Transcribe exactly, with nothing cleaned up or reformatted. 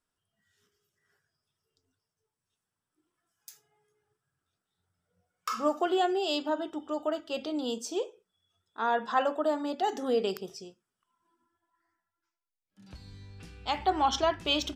Broccoli আমি এইভাবে টুকরো করে কেটে নিয়েছি আর ভালো করে আমি এটা ধুয়ে রেখেছি। একটা মশলার পেস্ট